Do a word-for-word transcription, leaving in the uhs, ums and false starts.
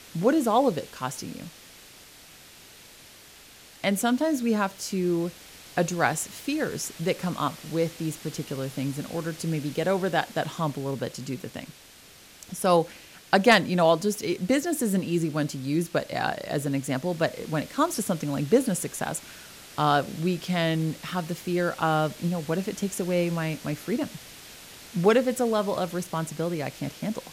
What is all of it costing you? And sometimes we have to address fears that come up with these particular things in order to maybe get over that, that hump a little bit to do the thing. So again, you know, I'll just, it, business is an easy one to use, but uh, as an example, but when it comes to something like business success, uh, we can have the fear of, you know, what if it takes away my, my freedom? What if it's a level of responsibility I can't handle?